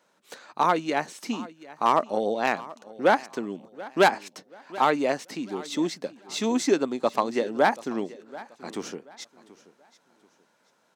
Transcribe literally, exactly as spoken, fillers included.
R E S T R O O M rest room rest R E S T 就是休息的休息的这么一个房间 rest room 啊就是